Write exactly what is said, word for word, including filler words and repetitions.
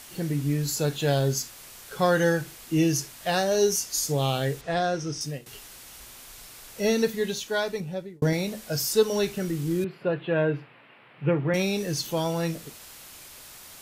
can be used, such as Carter is as sly as a snake. And if you're describing heavy rain, a simile can be used, such as the rain is falling